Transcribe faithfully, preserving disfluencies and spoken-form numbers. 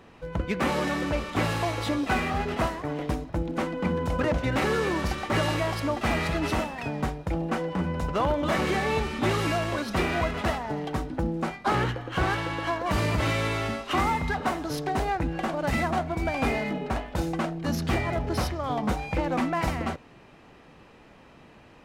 You're gonna make your fortune by and by. But if you lose, don't ask no questions why. The only game you know is do or die. Ah, ha, ha. Hard to understand, but a hell of a man. This cat of the slum had a mind.